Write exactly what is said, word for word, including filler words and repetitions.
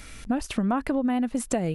Most remarkable man of his day.